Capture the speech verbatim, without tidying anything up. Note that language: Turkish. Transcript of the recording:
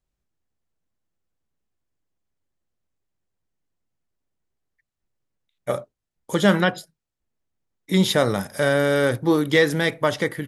Ya, hocam, naç- İnşallah. Ee, bu gezmek, başka